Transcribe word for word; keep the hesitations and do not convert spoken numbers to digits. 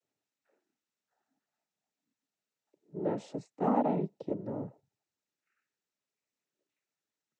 Наше старое кино.